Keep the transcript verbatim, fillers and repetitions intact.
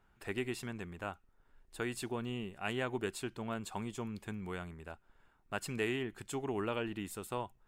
댁에 계시면 됩니다. 저희 직원이 아이하고 며칠 동안 정이 좀 든 모양입니다. 마침 내일 그쪽으로 올라갈 일이 있어서